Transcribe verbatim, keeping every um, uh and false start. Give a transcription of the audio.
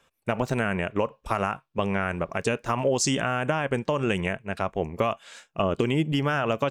นักพัฒนาเนี่ยลดภาระบางงานแบบอาจจะทำ โอ ซี อาร์ ได้เป็นต้นอะไรเงี้ยนะครับผมก็เอ่อตัวนี้ดีมากแล้วก็